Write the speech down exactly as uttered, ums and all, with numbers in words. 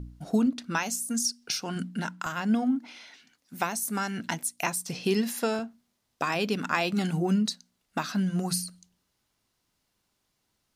Hund meistens schon eine Ahnung, was man als erste Hilfe bei dem eigenen Hund machen muss.